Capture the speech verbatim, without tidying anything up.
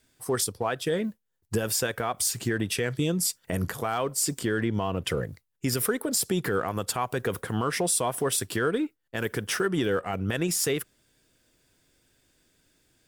for supply chain, DevSecOps security champions, and cloud security monitoring. He's a frequent speaker on the topic of commercial software security and a contributor on many safe